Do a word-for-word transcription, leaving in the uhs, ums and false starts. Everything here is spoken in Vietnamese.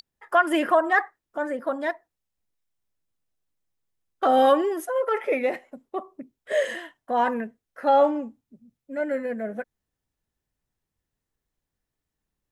Con gì khôn nhất? Con gì khôn nhất? Không, sao con khỉ này? Con không. No, no, no, no.